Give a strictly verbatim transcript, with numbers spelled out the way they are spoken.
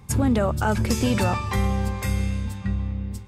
window of cathedral.